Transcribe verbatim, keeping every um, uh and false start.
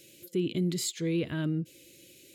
the industry and